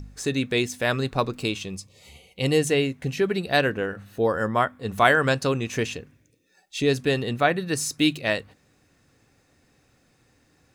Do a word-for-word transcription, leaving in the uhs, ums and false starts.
City-based family publications and is a contributing editor for Environmental Nutrition. She has been invited to speak at